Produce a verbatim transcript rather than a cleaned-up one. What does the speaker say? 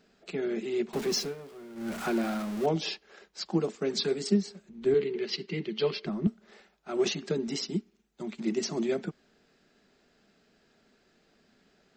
est professeur à la Walsh School of Foreign Services de l'université de Georgetown à Washington, D C. Donc il est descendu un peu.